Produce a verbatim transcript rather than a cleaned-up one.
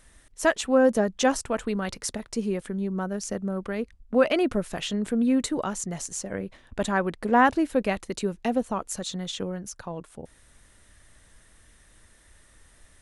"Such words are just what we might expect to hear from you, mother," said Mowbray. "Were any profession from you to us necessary, but I would gladly forget that you have ever thought such an assurance called for."